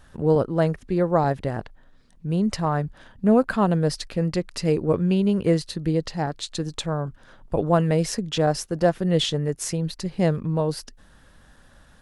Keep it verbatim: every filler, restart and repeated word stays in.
will at length be arrived at. Meantime, no economist can dictate what meaning is to be attached to the term, but one may suggest the definition that seems to him most